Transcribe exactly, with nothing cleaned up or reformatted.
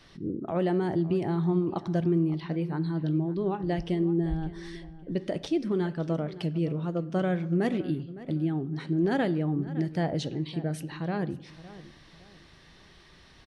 علماء البيئة هم أقدر مني الحديث عن هذا الموضوع، لكن بالتأكيد هناك ضرر كبير، وهذا الضرر مرئي اليوم. نحن نرى اليوم نتائج الانحباس الحراري.